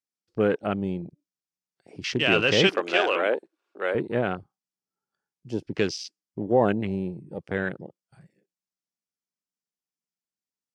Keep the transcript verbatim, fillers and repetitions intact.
But I mean, he should yeah, be okay from that, him. right? Right? Yeah. Just because one, he apparently